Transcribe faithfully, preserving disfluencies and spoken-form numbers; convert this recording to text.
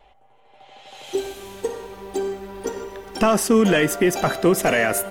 تاسو له اس پی اس پختو سره یاست.